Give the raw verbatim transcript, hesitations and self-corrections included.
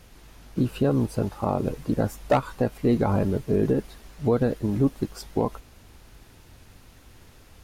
Die Firmenzentrale, die das Dach der Pflegeheime bildet, wurde in Ludwigsburg